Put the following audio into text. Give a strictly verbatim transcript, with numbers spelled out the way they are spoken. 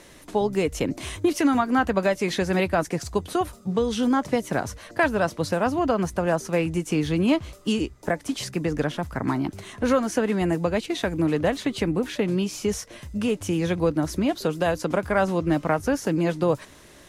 Пол Гетти. Нефтяной магнат и богатейший из американских скупцов был женат пять раз. Каждый раз после развода он оставлял своих детей жене и практически без гроша в кармане. Жены современных богачей шагнули дальше, чем бывшая миссис Гетти. Ежегодно в СМИ обсуждаются бракоразводные процессы между